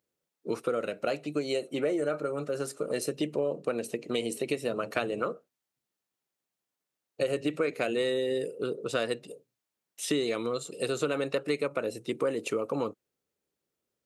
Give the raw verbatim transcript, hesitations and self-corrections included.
Uf, pero re práctico. Y, y ve, y una pregunta, ese, ese tipo, bueno, este, me dijiste que se llama Kale, ¿no? Ese tipo de Kale, o o sea, ese ti- sí, digamos, eso solamente aplica para ese tipo de lechuga como